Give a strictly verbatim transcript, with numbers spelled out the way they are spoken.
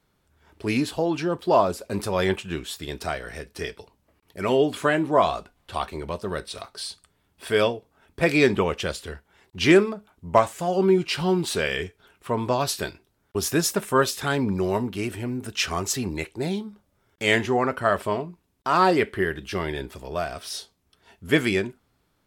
Please hold your applause until I introduce the entire head table. An old friend Rob, talking about the Red Sox. Phil, Peggy in Dorchester. Jim Bartholomew Chauncey from Boston. Was this the first time Norm gave him the Chauncey nickname? Andrew on a car phone. I appear to join in for the laughs. Vivian,